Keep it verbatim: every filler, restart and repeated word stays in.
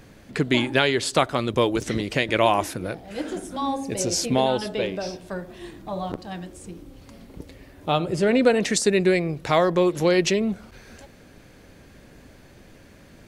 Could be now you're stuck on the boat with them and you can't get off. And that it's a small space. It's a small even on space. A big boat for a long time at sea. Um, is there anybody interested in doing powerboat voyaging?